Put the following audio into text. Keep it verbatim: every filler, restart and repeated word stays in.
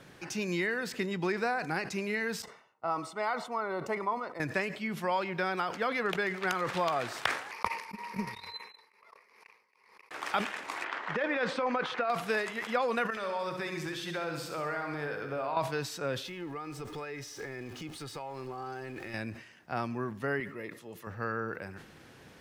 nineteen years, can you believe that? nineteen years. Um, so man, I just wanted to take a moment and thank you for all you've done. Y'all give her a big round of applause. I'm, Debbie does so much stuff that y- y'all will never know all the things that she does around the, the office. Uh, she runs the place and keeps us all in line, and um, we're very grateful for her and her.